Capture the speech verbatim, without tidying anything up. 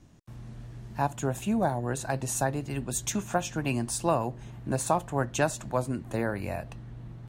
After a few hours, I decided it was too frustrating and slow, and the software just wasn't there yet.